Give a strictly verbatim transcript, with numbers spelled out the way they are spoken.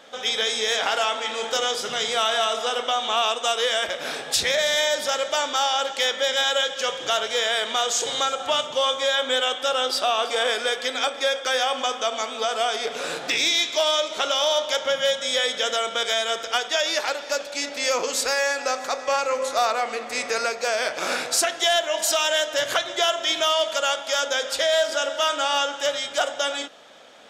दी रही है, हरामी नू तरस नहीं आया, जरबा मारदा रहा है। छे जरबा मार के बगैर चुप कर गए, मासूमन पक हो गए, मेरा तरस आ गए। लेकिन अगे कयामत दा मंजर आई, धी कोल खलो के पवे दिए जदन बगैरत अजई हरकत की थी। हुसैन दा खब्बा रुखसारा मिट्टी ते लगे, सज्जे रुखसारे ते खंजर दी नोक रख के छे जरबा नाल तेरी गर्दन